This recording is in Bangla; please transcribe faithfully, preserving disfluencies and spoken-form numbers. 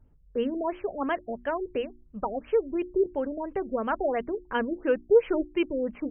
এই মাসে আমার অ্যাকাউন্টে বার্ষিক বৃত্তির পরিমাণটা জমা পড়াতে আমি সত্যি স্বস্তি পেয়েছি।